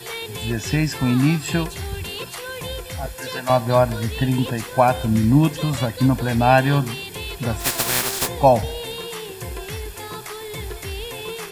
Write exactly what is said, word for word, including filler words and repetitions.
dezesseis com início às dezenove horas e trinta e quatro minutos aqui no plenário da Secretaria do Socol.